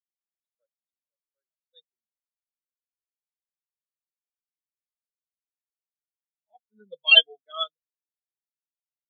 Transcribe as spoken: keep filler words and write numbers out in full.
Often in the Bible, God